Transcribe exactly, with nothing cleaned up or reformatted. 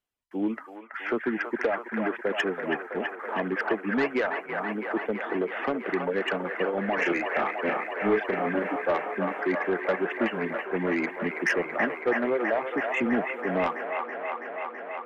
Tool, să se discute acum despre acest lucru. Am discutat imediat, nu putem să lăsăm primăria cea fără o majoritate. Nu este momentul acum să-i trage sprijinul primării Nicușor Dan, să ne la susținut până